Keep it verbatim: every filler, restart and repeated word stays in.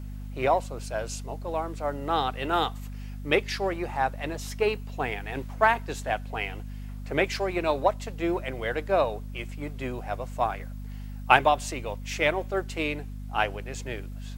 He also says smoke alarms are not enough. Make sure you have an escape plan and practice that plan to make sure you know what to do and where to go if you do have a fire. I'm Bob Siegel, Channel thirteen Eyewitness News.